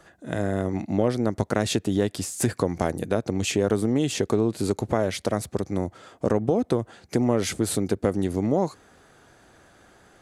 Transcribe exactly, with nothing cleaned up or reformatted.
можна покращити якість цих компаній. Да? Тому що я розумію, що коли ти закупаєш транспортну роботу, ти можеш висунути певні вимоги,